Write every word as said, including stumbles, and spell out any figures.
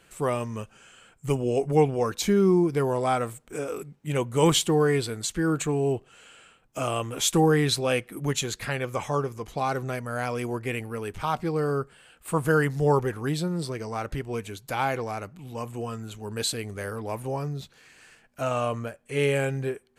from the war, World War Two. There were a lot of, uh, you know, ghost stories and spiritual um, stories, like, which is kind of the heart of the plot of Nightmare Alley, were getting really popular for very morbid reasons. Like, a lot of people had just died. A lot of loved ones were missing their loved ones. Um, and